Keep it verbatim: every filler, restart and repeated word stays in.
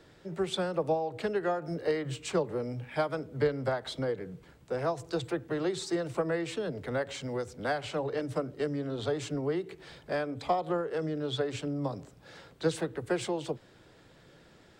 ten percent of all kindergarten-age children haven't been vaccinated. The Health District released the information in connection with National Infant Immunization Week and Toddler Immunization Month. District officials